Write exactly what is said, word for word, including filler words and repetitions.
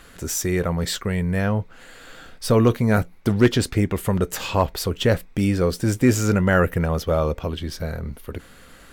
to see it on my screen now. So looking at the richest people from the top, so Jeff Bezos, this this is an American now as well, apologies um, for the